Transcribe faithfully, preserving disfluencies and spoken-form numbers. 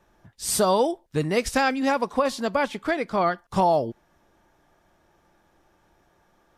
So the next time you have a question about your credit card, call